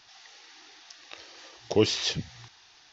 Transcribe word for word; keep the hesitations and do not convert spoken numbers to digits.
кость